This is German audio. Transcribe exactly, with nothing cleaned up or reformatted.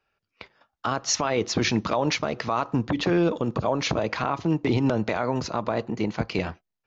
A zwei zwischen Braunschweig-Watenbüttel und Braunschweig Hafen behindern Bergungsarbeiten den Verkehr.